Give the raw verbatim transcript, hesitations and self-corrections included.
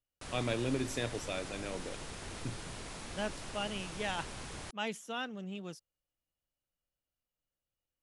On my limited sample size, I know, but That's funny. Yeah. My son, when he was